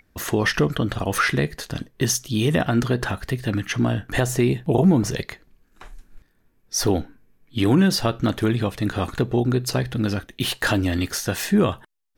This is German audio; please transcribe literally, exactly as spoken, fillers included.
vorstürmt und draufschlägt, dann ist jede andere Taktik damit schon mal per se rum ums Eck. So, Younes hat natürlich auf den Charakterbogen gezeigt und gesagt, ich kann ja nichts dafür.